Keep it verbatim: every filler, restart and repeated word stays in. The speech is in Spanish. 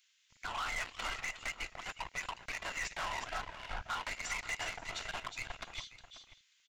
No hay actualmente ninguna copia completa de esta obra, aunque existen algunos fragmentos.